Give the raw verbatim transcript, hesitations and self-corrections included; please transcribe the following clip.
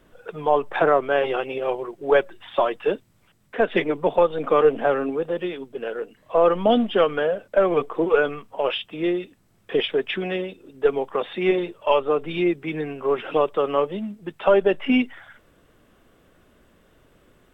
mal perame yani our website کسی بخوازن کارن هرن وداری و بنرن. آرمان جامعه او کو ام آشتی پیشوچونه دموکراسی آزادی بینن روزهاتا نوین به تایبتی